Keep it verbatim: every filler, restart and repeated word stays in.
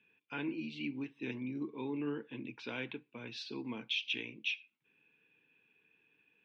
uneasy with their new owner and excited by so much change.